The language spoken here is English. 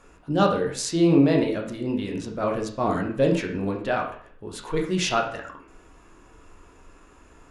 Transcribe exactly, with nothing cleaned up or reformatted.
Another, seeing many of the Indians about his barn, ventured and went out, but was quickly shot down.